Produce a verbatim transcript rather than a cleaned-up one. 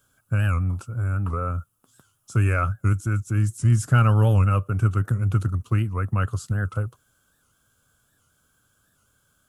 and and uh, so yeah, it's it's he's, he's kind of rolling up into the into the complete like Michael Snare type.